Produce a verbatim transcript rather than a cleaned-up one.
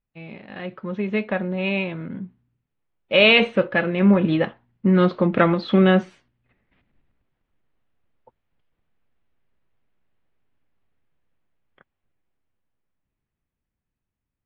eh, ay, ¿cómo se dice? Carne, mm, eso, carne molida. Nos compramos unas,